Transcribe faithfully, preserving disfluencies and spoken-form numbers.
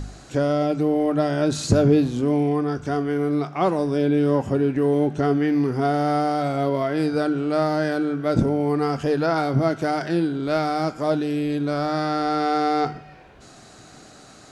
كادوا ليستفزونك من الأرض ليخرجوك منها وإذا لا يلبثون خلافك إلا قليلا.